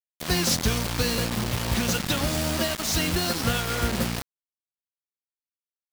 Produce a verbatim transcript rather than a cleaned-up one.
They're stupid, cause I don't ever seem to learn.